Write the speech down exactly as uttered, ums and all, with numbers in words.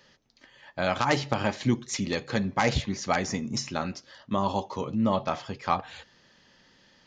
Erreichbare Flugziele können beispielsweise in Island, Marokko und Nordafrika